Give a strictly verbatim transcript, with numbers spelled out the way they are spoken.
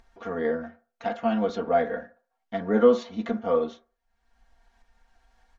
career, Tatwine was a writer, and riddles he composed